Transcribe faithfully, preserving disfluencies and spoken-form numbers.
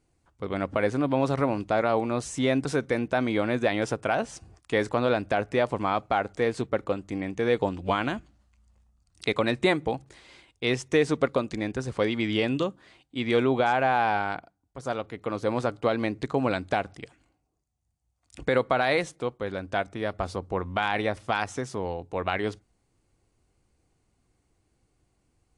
Pues bueno, para eso nos vamos a remontar a unos ciento setenta millones de años atrás, que es cuando la Antártida formaba parte del supercontinente de Gondwana, que con el tiempo este supercontinente se fue dividiendo y dio lugar a, pues, a lo que conocemos actualmente como la Antártida. Pero para esto, pues la Antártida pasó por varias fases o por varios